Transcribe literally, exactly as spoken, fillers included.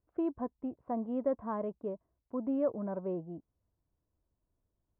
സൂഫി ഭക്തി സംഗീതധാരയ്ക്ക് പുതിയ ഉണർവേകി.